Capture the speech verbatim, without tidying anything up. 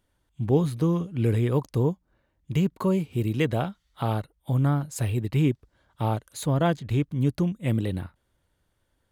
ᱵᱳᱥ ᱫᱚ ᱞᱟᱹᱲᱦᱟᱹᱭ ᱚᱠᱛᱚ ᱰᱷᱤᱯ ᱠᱚᱭ ᱦᱤᱨᱤ ᱞᱮᱫᱟ ᱟᱨ ᱚᱱᱟ ᱥᱚᱦᱤᱫᱽ ᱰᱷᱤᱯ ᱟᱨ ᱥᱣᱚᱨᱟᱡᱽ ᱰᱷᱤᱯ ᱧᱩᱛᱩᱢ ᱮᱢ ᱞᱮᱱᱟ ᱾